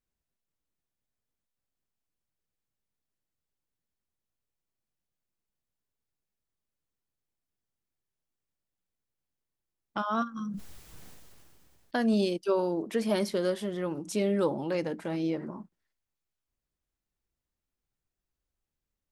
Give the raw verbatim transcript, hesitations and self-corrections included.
啊，那你就之前学的是这种金融类的专业吗？